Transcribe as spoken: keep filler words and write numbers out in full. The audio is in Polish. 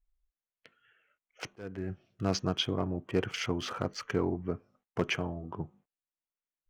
"Wtedy naznaczyła mu pierwszą schadzkę w pociągu."